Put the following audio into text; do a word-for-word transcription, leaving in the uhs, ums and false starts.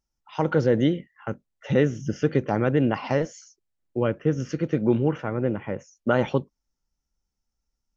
حركة زي دي هتهز ثقة عماد النحاس، وهتهز ثقة الجمهور في عماد النحاس. ده هيحط